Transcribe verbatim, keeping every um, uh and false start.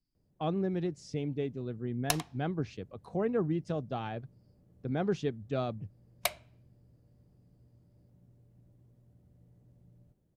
unlimited same-day delivery men membership. According to Retail Dive, the membership, dubbed